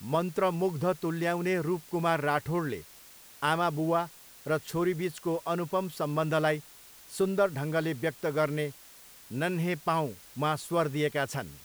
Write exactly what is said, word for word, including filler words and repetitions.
मन्त्रमुग्ध तुल्याउने रूपकुमार राठोडले आमाबुवा र छोरीबिचको अनुपम सम्बन्धलाई सुन्दर ढङ्गले व्यक्त गर्ने नन्हे पाँउमा स्वर दिएका छन्।